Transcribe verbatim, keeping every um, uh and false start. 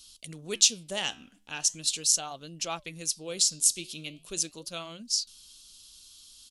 "And which of them?" asked Mistress Salvin, dropping his voice and speaking in quizzical tones.